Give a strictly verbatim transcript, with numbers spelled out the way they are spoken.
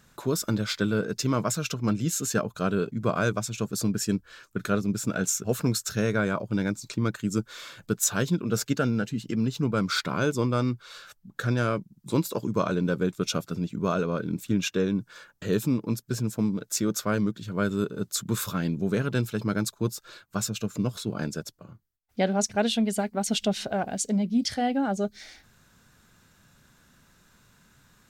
Kurs an der Stelle. Thema Wasserstoff, man liest es ja auch gerade überall. Wasserstoff ist so ein bisschen, wird gerade so ein bisschen als Hoffnungsträger ja auch in der ganzen Klimakrise bezeichnet. Und das geht dann natürlich eben nicht nur beim Stahl, sondern kann ja sonst auch überall in der Weltwirtschaft, also nicht überall, aber in vielen Stellen helfen, uns ein bisschen vom C O zwei möglicherweise äh, zu befreien. Wo wäre denn vielleicht mal ganz kurz Wasserstoff noch so einsetzbar? Ja, du hast gerade schon gesagt, Wasserstoff äh, als Energieträger, also